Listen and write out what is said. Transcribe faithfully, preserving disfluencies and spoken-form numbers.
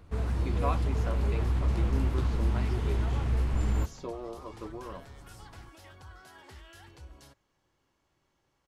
You taught me something of the universal language, the soul of the world.